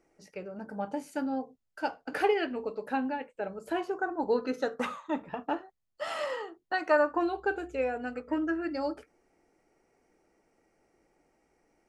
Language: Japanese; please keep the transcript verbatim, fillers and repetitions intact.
ですけど、なんかもう私そのか彼らのこと考えてたらもう最初からもう号泣しちゃってなんかなんかこの子たちがなんかこんな風に大きく